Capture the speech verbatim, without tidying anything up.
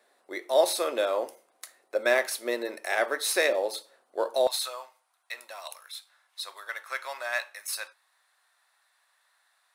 We also know the max, min, and average sales were also in dollars. So we're going to click on that and set